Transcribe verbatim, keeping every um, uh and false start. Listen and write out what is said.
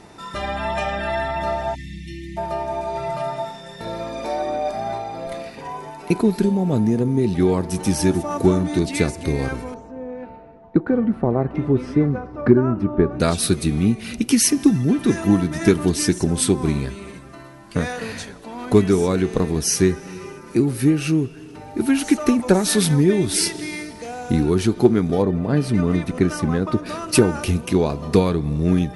Encontrei uma maneira melhor de dizer o quanto eu te adoro. Eu quero lhe falar que você é um grande pedaço de mim e que sinto muito orgulho de ter você como sobrinha. Quando eu olho para você, eu vejo, eu vejo que tem traços meus. E hoje eu comemoro mais um ano de crescimento de alguém que eu adoro muito.